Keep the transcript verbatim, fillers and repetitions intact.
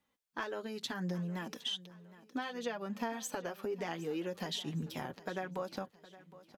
علاقه چندانی نداشت. مرد جوانتر صدف‌های دریایی را تشریح می‌کرد و در باتلاق